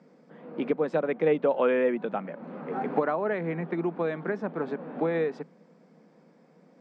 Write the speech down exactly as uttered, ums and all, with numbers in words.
y que pueden ser de crédito o de débito también. Por ahora es en este grupo de empresas, pero se puede... Se